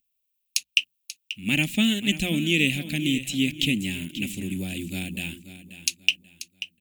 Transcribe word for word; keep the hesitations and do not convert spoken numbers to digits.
Maraba nĩ taũni ĩrĩa ĩhakanĩtie Kenya na bũrũri wa Uganda.